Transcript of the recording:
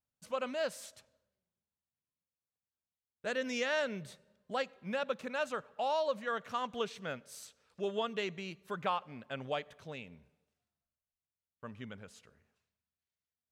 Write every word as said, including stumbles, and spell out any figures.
but a mist. That in the end, like Nebuchadnezzar, all of your accomplishments will one day be forgotten and wiped clean from human history.